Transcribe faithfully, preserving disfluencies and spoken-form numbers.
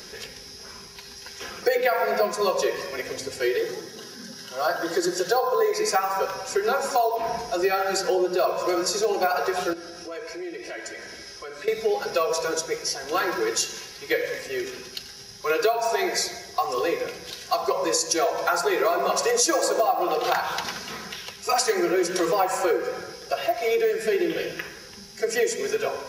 Big gap in the dog's logic when it comes to feeding. Alright? Because if the dog believes it's alpha, through no fault of the owners or the dogs, remember this is all about a different way of communicating. When people and dogs don't speak the same language, you get confusion. When a dog thinks, I'm the leader, I've got this job, as leader I must ensure survival of the pack. First thing I'm going to do is provide food. What the heck are you doing feeding me? Confusion with the dog.